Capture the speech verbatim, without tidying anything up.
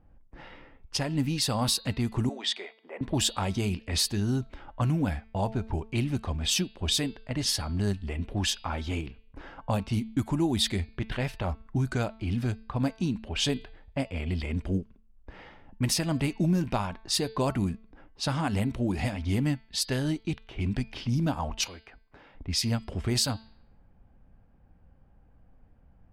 Tallene viser også, at det økologiske landbrugsareal er steget, og nu er oppe på elleve komma syv procent af det samlede landbrugsareal, og at de økologiske bedrifter udgør elleve komma en procent af alle landbrug. Men selvom det umiddelbart ser godt ud, så har landbruget herhjemme stadig et kæmpe klimaaftryk. Det siger professor